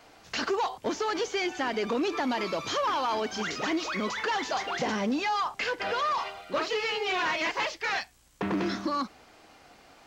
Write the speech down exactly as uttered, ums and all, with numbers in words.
覚悟。お掃除センサーでゴミたまれどパワーは落ちず、ダニノックアウト。ダニを覚悟。ご主人には優しく。